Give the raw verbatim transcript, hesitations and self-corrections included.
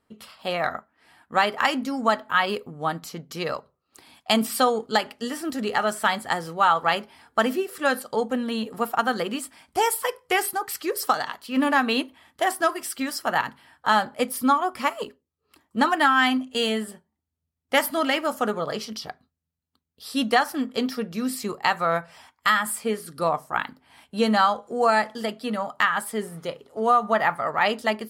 care, right? I do what I want to do. And so, like, listen to the other signs as well, right? But if he flirts openly with other ladies, there's like, there's no excuse for that. You know what I mean? There's no excuse for that. Um, it's not okay. Number nine is there's no label for the relationship. He doesn't introduce you ever as his girlfriend, you know, or like, you know, as his date or whatever, right? Like, it's